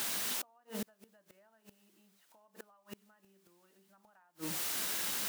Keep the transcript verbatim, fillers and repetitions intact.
histórias da vida dela e, e descobre lá o ex-marido, o ex-namorado.